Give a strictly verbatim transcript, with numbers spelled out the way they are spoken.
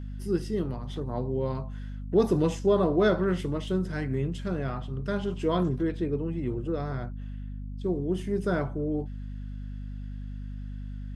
自信嘛，是吧？我我怎么说呢？我也不是什么身材匀称呀什么，但是只要你对这个东西有热爱，就无需在乎